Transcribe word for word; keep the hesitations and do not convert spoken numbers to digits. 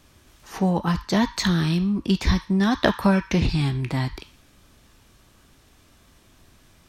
For at that time it had not occurred to him that